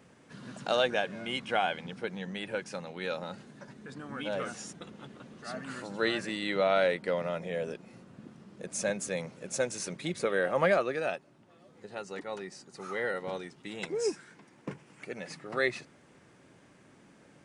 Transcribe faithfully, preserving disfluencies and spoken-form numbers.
I like that meat driving. You're putting your meat hooks on the wheel, huh? There's no more meat hooks. Some crazy U I going on here that it's sensing. It senses some peeps over here. Oh my God, look at that. It has like all these, it's aware of all these beings. Woo. Goodness gracious.